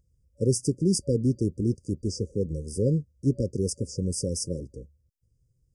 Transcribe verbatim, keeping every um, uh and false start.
растеклись побитой плиткой пешеходных зон и потрескавшемуся асфальту.